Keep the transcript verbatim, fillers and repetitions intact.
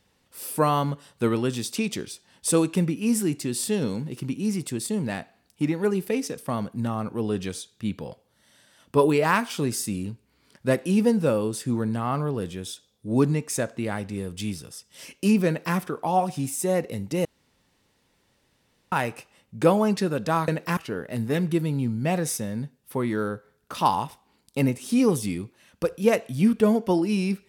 from the religious teachers. So it can be easily to assume, it can be easy to assume that he didn't really face it from non-religious people. But we actually see that even those who were non-religious wouldn't accept the idea of Jesus, even after all he said and did. Like going to the doctor after and them giving you medicine for your cough and it heals you, but yet you don't believe